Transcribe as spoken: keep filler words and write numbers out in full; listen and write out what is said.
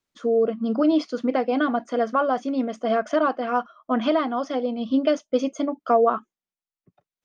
suur ning unistus midagi enamat selles vallas inimeste heaks ära teha on Helena Oselini hinges pesitsenud kaua.